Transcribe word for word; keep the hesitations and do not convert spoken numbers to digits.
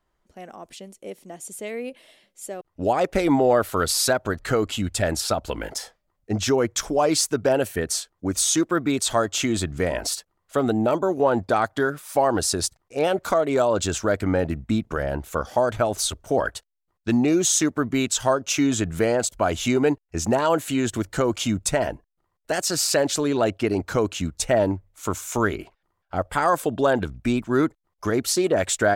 plan options if necessary. So why pay more for a separate C O Q ten supplement? Enjoy twice the benefits with SuperBeets Heart Chews Advanced from the number one doctor, pharmacist, and cardiologist recommended beet brand for heart health support. The new SuperBeets Heart Chews Advanced by Human is now infused with C O Q ten. That's essentially like getting C O Q ten for free. Our powerful blend of beetroot, grapeseed extract,